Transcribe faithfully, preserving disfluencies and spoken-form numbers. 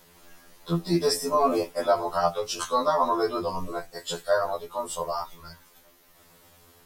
Tutti i testimoni e l'avvocato circondavano le due donne e cercarono di consolarle.